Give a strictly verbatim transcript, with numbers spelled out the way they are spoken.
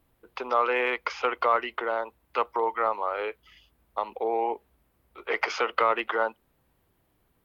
ਤੇ ਨਾਲੇ ਇੱਕ ਸਰਕਾਰੀ ਗ੍ਰਾਂਟ ਦਾ ਪ੍ਰੋਗਰਾਮ ਆਏ um ਉਹ ਇੱਕ ਸਰਕਾਰੀ ਗ੍ਰਾਂਟ